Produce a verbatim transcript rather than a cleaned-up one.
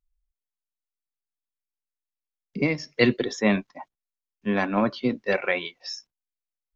Es el presente, la Noche de Reyes.